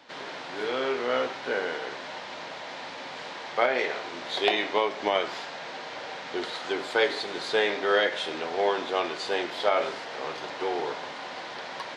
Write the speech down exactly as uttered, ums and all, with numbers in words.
Good right there. Bam. See, both my, they're, they're facing the same direction. The horn's on the same side of, of the door.